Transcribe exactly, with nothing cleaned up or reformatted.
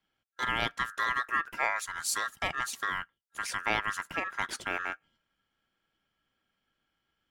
Interactive data grid cars in a safe atmosphere for survivors of complex trauma.